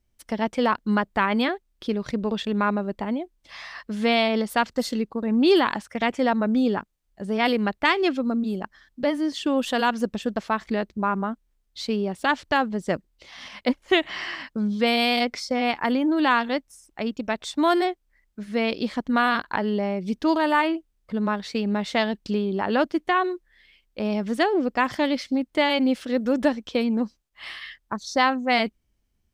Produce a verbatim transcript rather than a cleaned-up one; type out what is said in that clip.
קראתי לה מתניה, כאילו חיבור של מאמה וטניה, ולסבתא שלי קוראים מילה, אז קראתי לה ממילה. אז היה לי מתניה וממילה. באיזשהו שלב זה פשוט הפך להיות מאמה, שהיא הסבתא, וזהו. וכשעלינו לארץ, הייתי בת שמונה, והיא חתמה על ויתור עליי, כלומר שהיא מאשרת לי לעלות איתם, וזהו, וככה רשמית נפרדו דרכנו. עכשיו,